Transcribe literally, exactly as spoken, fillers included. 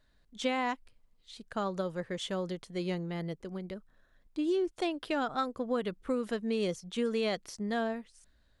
"Jack," she called over her shoulder to the young man at the window, "do you think your uncle would approve of me as Juliet's nurse?"